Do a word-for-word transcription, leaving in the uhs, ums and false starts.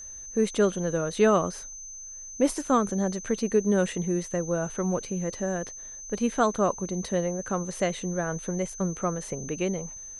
Whose children are those? Yours? Mister Thornton had a pretty good notion whose they were from what he had heard, but he felt awkward in turning the conversation round from this unpromising beginning.